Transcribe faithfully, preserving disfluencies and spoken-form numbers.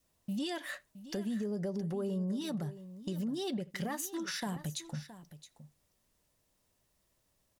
вверх, то видела голубое небо и в небе красную шапочку.